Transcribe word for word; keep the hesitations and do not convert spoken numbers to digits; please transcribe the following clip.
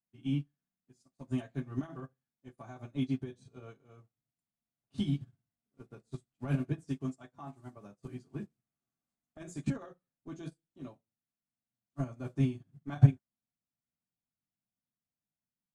The E is something I can remember. If I have an eighty bit uh, uh, key that's just random bit sequence, I can't remember that so easily. And secure, which is, you know, uh, that the mapping